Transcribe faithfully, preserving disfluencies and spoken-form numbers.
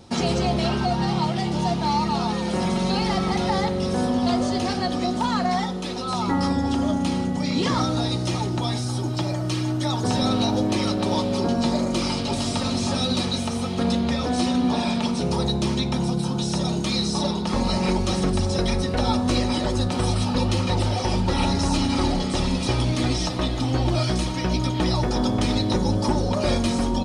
谢谢每一个都好认真哦，虽然很冷，但是他们不怕冷